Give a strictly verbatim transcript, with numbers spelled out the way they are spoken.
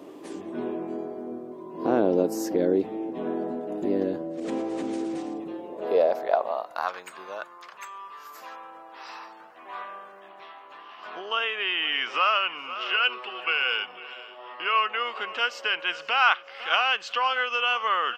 Oh, that's scary. Yeah. Yeah, I forgot about having to do that. Ladies and gentlemen, your new contestant is back and stronger than ever